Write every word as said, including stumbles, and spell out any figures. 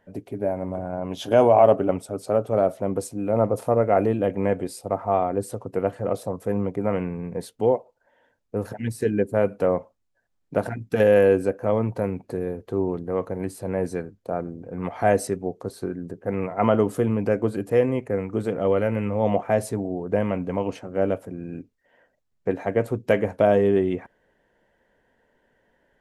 قد كده انا ما مش غاوي عربي لا مسلسلات ولا افلام، بس اللي انا بتفرج عليه الاجنبي الصراحه. لسه كنت داخل اصلا فيلم كده من اسبوع، الخميس اللي فات ده. دخلت ذا كاونتنت تو اللي هو كان لسه نازل بتاع المحاسب، والقصة اللي كان عملوا فيلم ده جزء تاني. كان الجزء الأولاني إن هو محاسب ودايما دماغه شغالة في ال... في الحاجات، واتجه بقى